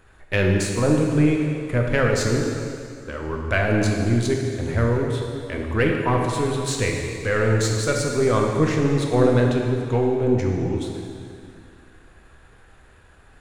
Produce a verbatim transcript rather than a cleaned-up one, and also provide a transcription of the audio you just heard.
And splendidly caparisoned, there were bands of music and heralds, and great officers of state bearing successively on cushions ornamented with gold and jewels,